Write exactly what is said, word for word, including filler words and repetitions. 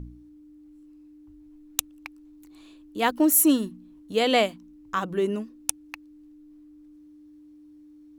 Yakusi yele ablenu.